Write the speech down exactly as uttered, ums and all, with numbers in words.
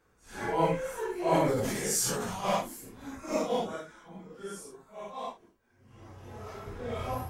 I'm, I'm gonna piss her off. I'm gonna piss her off.